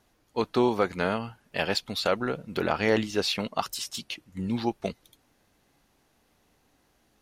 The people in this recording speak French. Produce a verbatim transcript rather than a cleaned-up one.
Otto Wagner est responsable de la réalisation artistique du nouveau pont.